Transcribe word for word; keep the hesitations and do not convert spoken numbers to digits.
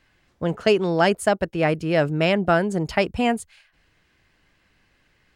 When Clayton lights up at the idea of man buns and tight pants,